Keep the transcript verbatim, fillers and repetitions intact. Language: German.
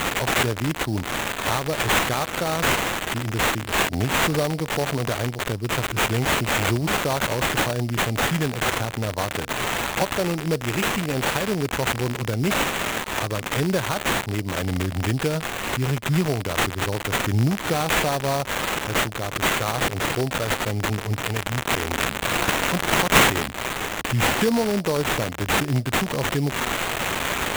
auch wieder wehtun. Aber es gab Gas, die Industrie ist nicht zusammengebrochen und der Einbruch der Wirtschaft ist längst nicht so stark ausgefallen, wie von vielen Experten erwartet. Ob da nun immer die richtigen Entscheidungen getroffen wurden oder nicht, aber am Ende hat, neben einem milden Winter, die Regierung dafür gesorgt, dass genug Gas da war. Dazu gab es Gas- und Strompreisbremsen und Energieprämien. Und trotzdem, die Stimmung in Deutschland in Bezug auf Demokratie